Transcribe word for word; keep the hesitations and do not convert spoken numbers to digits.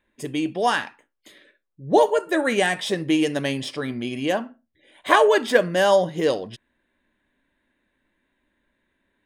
to be black. What would the reaction be in the mainstream media? How would Jemele Hill